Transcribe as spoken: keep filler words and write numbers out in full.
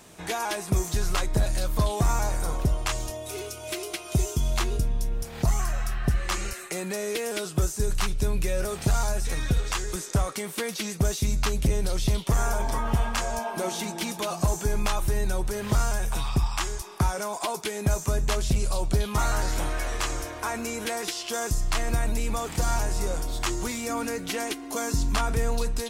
Guys move just like the F O I. Uh. In the hills, but still keep them ghetto ties. Uh. Was talking Frenchies, but she thinking Ocean Prime. Uh. No, she keep a open mouth and open mind. Uh. I don't open up a door, she open mine. Uh. I need less stress and I need more thighs, yeah. We on a jet quest, mobbing with the